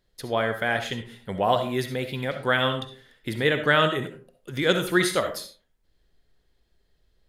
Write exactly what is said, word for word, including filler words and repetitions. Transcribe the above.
to wire fashion. And while he is making up ground, he's made up ground in the other three starts.